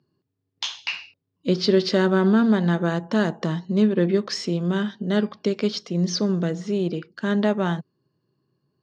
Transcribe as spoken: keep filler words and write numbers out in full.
Ekiro kya bamaama na bataata n'ebiro by'okusiima nari kuteeka ekitiinisa omu bazaire kandi abantu